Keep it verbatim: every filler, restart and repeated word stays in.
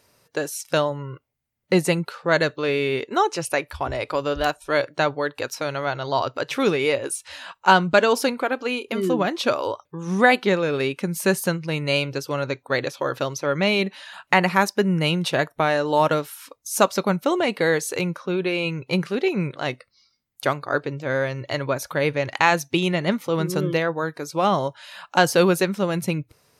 this film is incredibly not just iconic, although that th- that word gets thrown around a lot, but truly is, um, but also incredibly influential. Mm. Regularly, consistently named as one of the greatest horror films ever made, and it has been name checked by a lot of subsequent filmmakers, including including like John Carpenter and, and Wes Craven, as being an influence mm. on their work as well. Uh, so it was influencing